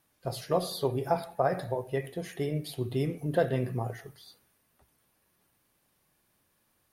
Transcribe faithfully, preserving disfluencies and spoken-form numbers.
Das Schloss sowie acht weitere Objekte stehen zudem unter Denkmalschutz.